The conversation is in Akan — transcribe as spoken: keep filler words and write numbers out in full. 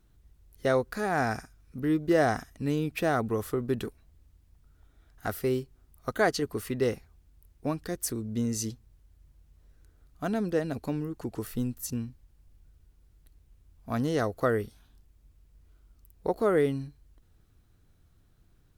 Yɛwɔ kaa ber bi a n'enyi twaa aborɔfo bi do. Afei, ɔkaa kyerɛɛ Kofi dɛ wɔnkɛtsew bi ndzi. Ɔnam dɛ na kɔm roku Kofi ntsi no, ɔnnyɛ yaw kɔree. Wɔkɔree no,